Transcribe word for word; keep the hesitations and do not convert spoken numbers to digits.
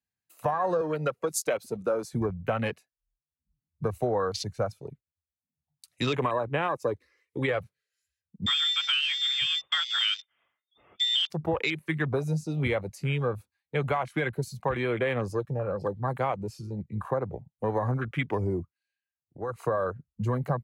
follow in the footsteps of those who have done it before successfully. You look at my life now, it's like we have multiple eight-figure businesses. We have a team of, you know, gosh, we had a Christmas party the other day and I was looking at it. I was like, my God, this is incredible. Over one hundred people who work for our joint company.